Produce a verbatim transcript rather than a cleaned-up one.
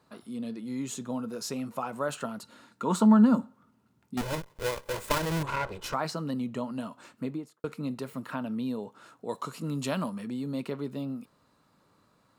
you know, that you're used to going to the same five restaurants. Go somewhere new, you know, or, or find a new hobby. Try something you don't know. Maybe it's cooking a different kind of meal or cooking in general. Maybe you make everything